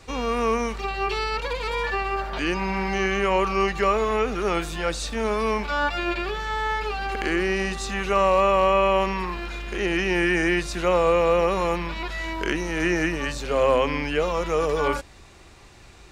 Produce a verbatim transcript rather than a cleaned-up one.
Dinmiyor gözyaşım, hicran, hicran, hicran yarası.